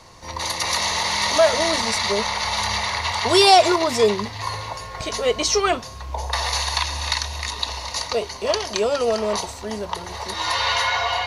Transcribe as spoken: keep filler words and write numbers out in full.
I might lose this boy. We ain't losing. Okay, wait, destroy him. Wait, you're not the only one who wants to freeze ability.